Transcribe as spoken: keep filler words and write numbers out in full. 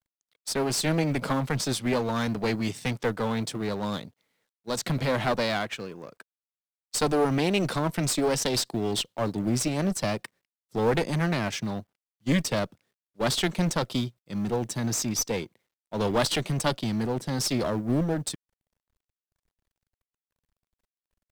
So assuming the conferences realign the way we think they're going to realign, let's compare how they actually look. So the remaining Conference U S A schools are Louisiana Tech, Florida International, U T E P, Western Kentucky, and Middle Tennessee State, although Western Kentucky and Middle Tennessee are rumored to